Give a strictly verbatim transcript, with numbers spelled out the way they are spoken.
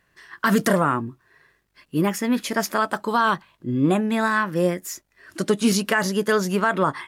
A vytrvám. Jinak se mi včera stala taková nemilá věc. To totiž říká ředitel z divadla.